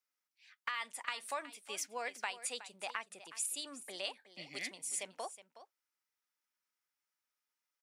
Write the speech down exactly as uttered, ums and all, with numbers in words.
And I formed this word by taking the adjective simple, mm-hmm. which means simple,